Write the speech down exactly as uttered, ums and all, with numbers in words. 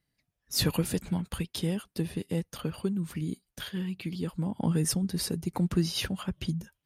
Ce revêtement précaire devait être renouvelé très régulièrement en raison de sa décomposition rapide.